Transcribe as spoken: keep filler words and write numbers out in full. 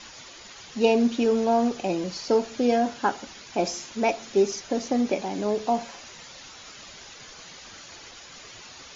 Yeng Pway Ngon and Sophia Hull has met this person that I know of.